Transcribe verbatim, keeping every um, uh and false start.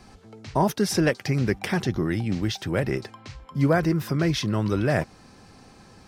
After selecting the category you wish to edit, you add information on the left